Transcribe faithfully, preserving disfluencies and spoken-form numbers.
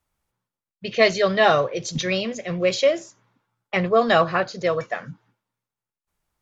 because you'll know its dreams and wishes, and will know how to deal with them.